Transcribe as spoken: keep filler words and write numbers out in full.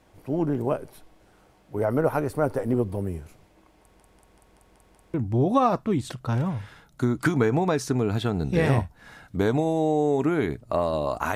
طول الوقت ويعملوا حاجه اسمها تأنيب الضمير. 뭐가 또 있을까요? 그, 그 메모 말씀을 하셨는데요. 예. 메모를 어,